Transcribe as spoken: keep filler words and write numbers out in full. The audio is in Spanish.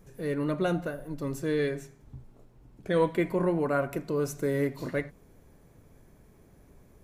en una planta, entonces tengo que corroborar que todo esté correcto.